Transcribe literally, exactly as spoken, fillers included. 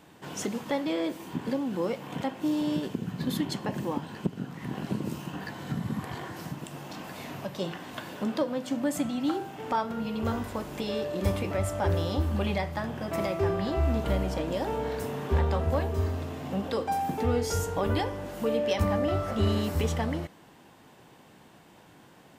Sedutan dia lembut tapi susu cepat keluar. Okey, untuk mencuba sendiri pump Unimum Forte Electric Breast Pump ni, boleh datang ke kedai kami di Kelana Jaya, ataupun untuk terus order boleh P M kami di page kami.